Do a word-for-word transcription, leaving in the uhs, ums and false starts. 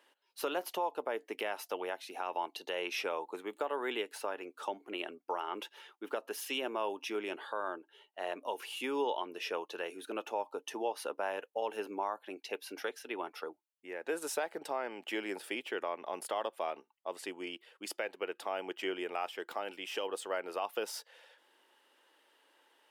So let's talk about the guest that we actually have on today's show, because we've got a really exciting company and brand. We've got the C M O, Julian Hearn, um, of Huel on the show today, who's going to talk to us about all his marketing tips and tricks that he went through. Yeah, this is the second time Julian's featured on, on Startup Van. Obviously, we, we spent a bit of time with Julian last year, kindly showed us around his office.